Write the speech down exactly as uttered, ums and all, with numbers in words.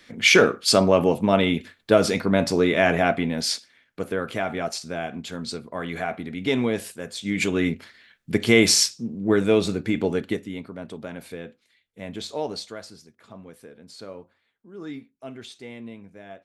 Sure, some level of money does incrementally add happiness, but there are caveats to that in terms of, are you happy to begin with? That's usually the case where those are the people that get the incremental benefit and just all the stresses that come with it. And so really understanding that